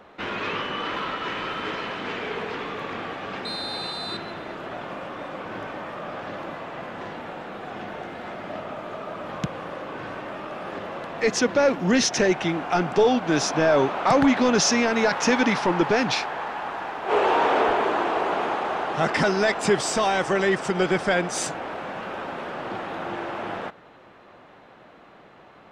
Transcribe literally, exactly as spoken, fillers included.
It's about risk-taking and boldness now. Are we going to see any activity from the bench? A collective sigh of relief from the defence.